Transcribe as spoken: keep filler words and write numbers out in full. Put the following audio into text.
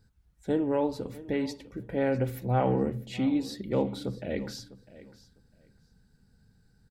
Thin rolls of paste prepare the flour, cheese, yolks of eggs.